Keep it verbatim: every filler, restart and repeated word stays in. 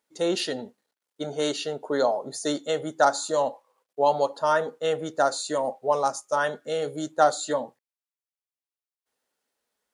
invitation in Haitian Creole. You say invitation one more time, invitation one last time, invitation.